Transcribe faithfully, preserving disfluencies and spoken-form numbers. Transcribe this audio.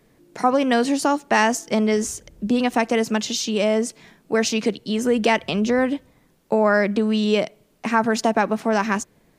probably knows herself best and is being affected as much as she is, where she could easily get injured? Or do we have her step out before that has